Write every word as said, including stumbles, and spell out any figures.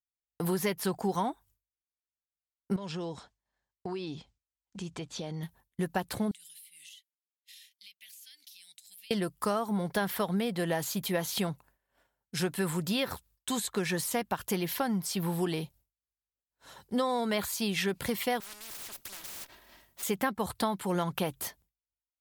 Vous êtes au courant ? Bonjour. Oui, dit Étienne, le patron du refuge. Les personnes qui ont trouvé le corps m'ont informé de la situation. Je peux vous dire tout ce que je sais par téléphone, si vous voulez. Non, merci, je préfère... C'est important pour l'enquête.